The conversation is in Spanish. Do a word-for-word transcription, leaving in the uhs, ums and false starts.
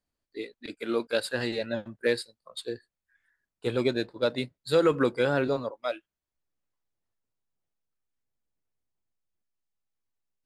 de, de qué es lo que haces allá en la empresa, entonces, qué es lo que te toca a ti. Eso de los bloqueos es algo normal.